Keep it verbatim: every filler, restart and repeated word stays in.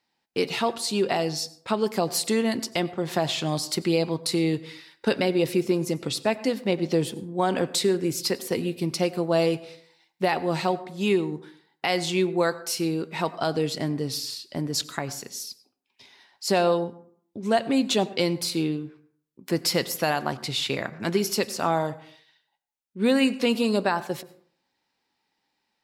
it helps you as public health students and professionals to be able to put maybe a few things in perspective. Maybe there's one or two of these tips that you can take away that will help you as you work to help others in this, in this crisis. So let me jump into the tips that I'd like to share. Now, these tips are really thinking about the